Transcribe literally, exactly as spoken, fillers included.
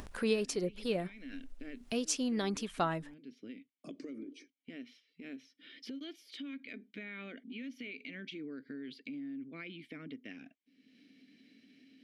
created appear, eighteen ninety-five. A privilege. Yes, yes. So let's talk about U S A Energy Workers and why you founded that.